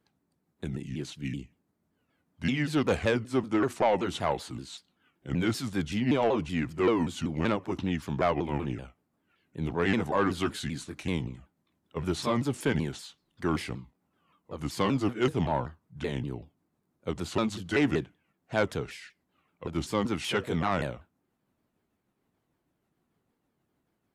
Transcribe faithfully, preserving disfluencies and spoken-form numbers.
In the E S V, these are the heads of their fathers' houses, and this is the genealogy of those who went up with me from Babylonia, in the reign of Artaxerxes the king. Of the sons of Phinehas, Gershom. Of the sons of Ithamar, Daniel. Of the sons of David, Hattush. Of the sons of Shechaniah,